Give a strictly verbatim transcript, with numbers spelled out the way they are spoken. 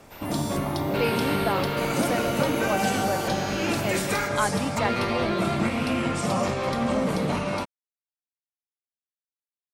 ਪੇਂਡੂ ਤਾਂ ਸਰਬਨ ਫੌਜੀ ਵਰਤਣਾ ਹੈਲਮਟ ਆਦਿ ਚਾਹੀਦੇ ਨਹੀਂ।